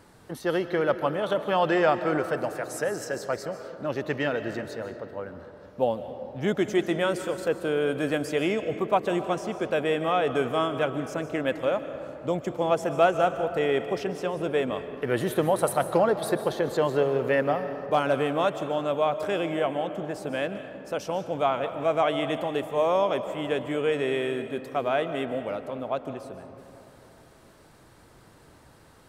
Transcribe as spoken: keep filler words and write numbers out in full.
Une série que la première, j'appréhendais un peu le fait d'en faire seize, seize fractions. Non, j'étais bien à la deuxième série, pas de problème. Bon, vu que tu étais bien sur cette deuxième série, on peut partir du principe que ta V M A est de vingt virgule cinq kilomètres heure. Donc tu prendras cette base là pour tes prochaines séances de V M A. Et bien justement, ça sera quand les, ces prochaines séances de V M A? Ben, la V M A, tu vas en avoir très régulièrement, toutes les semaines, sachant qu'on va, on va varier les temps d'effort et puis la durée des, de travail, mais bon voilà, tu en auras toutes les semaines.